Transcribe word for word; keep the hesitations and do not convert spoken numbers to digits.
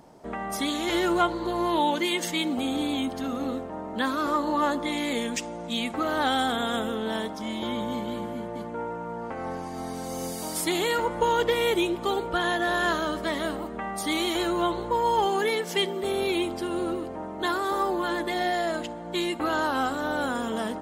Teu amor infinito não há Deus igual a ti. Seu poder incomparável, seu amor infinito, não há Deus igual a